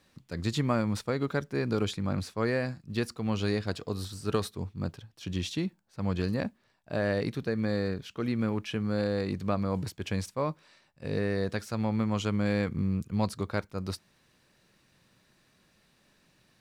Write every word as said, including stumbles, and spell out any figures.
Tak, dzieci mają swojego karty, dorośli mają swoje. Dziecko może jechać od wzrostu metr trzydzieści samodzielnie. I tutaj my szkolimy, uczymy i dbamy o bezpieczeństwo. Tak samo my możemy moc go karta dostać.